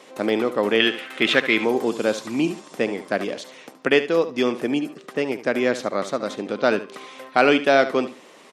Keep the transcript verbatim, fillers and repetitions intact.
Tamén no Caurel, que xa queimou outras mil cen hectáreas. Preto de once mil cen hectáreas arrasadas en total. A loita contra